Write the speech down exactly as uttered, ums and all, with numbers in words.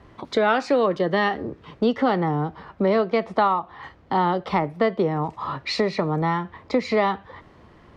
主要是我觉得你可能没有 get 到呃凯子的点是什么呢？就是